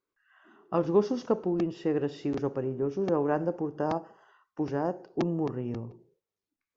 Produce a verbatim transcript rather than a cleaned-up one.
Els gossos que puguin ser agressius o perillosos hauran de portar posat un morrió.